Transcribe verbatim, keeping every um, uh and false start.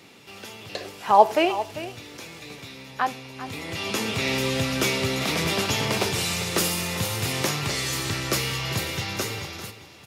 Healthy, Healthy. And, and